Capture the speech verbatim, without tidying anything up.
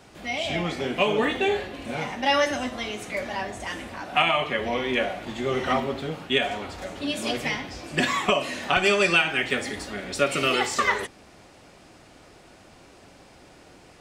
There. She was there. Oh, were you there? Yeah. yeah, but I wasn't with Ladies Group, but I was down in Cabo. Oh, okay. Well, yeah. Did you go to Cabo too? Yeah, I went to Cabo. Can you speak like Spanish? No, I'm the only Latin that can't speak Spanish. That's another story.